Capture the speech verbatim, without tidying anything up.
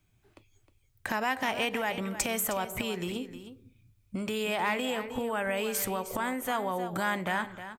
Kabaka Edward Mutesa wa pili ndiye aliyekuwa rais wa kwanza wa Uganda